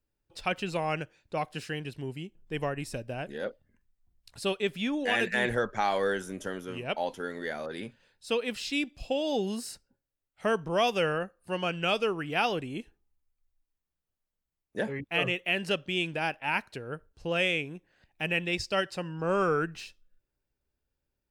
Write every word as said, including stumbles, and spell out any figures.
touches on Doctor Strange's movie. They've already said that. Yep. So if you want and, do... and her powers in terms of yep. altering reality. So if she pulls her brother from another reality, yeah, and it ends up being that actor playing, and then they start to merge